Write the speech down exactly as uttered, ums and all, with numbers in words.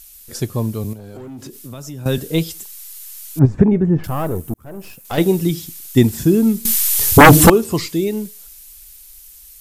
kommt. Und, ja. und was ich halt echt, das finde ich ein bisschen schade. Du kannst eigentlich den Film nur voll verstehen,